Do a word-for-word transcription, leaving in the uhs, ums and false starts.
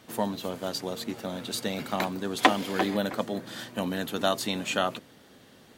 Performance by Vasilevsky tonight, just staying calm. There was times where he went a couple, you know, minutes without seeing a shot.